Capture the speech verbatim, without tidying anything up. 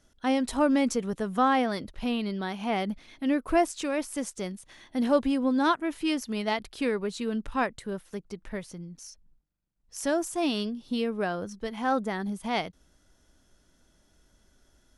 I am tormented with a violent pain in my head, and request your assistance, and hope you will not refuse me that cure which you impart to afflicted persons." So saying, he arose, but held down his head.